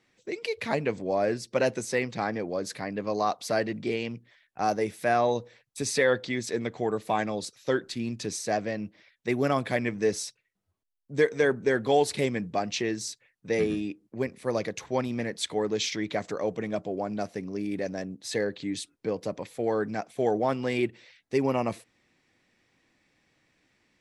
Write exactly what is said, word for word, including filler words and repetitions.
I think it kind of was, but at the same time, it was kind of a lopsided game. Uh, they fell to Syracuse in the quarterfinals, thirteen to seven. They went on kind of this, their, their, their goals came in bunches. They mm-hmm. went for like a twenty minute scoreless streak after opening up a one nothing lead. And then Syracuse built up a four, not four, one lead. They went on a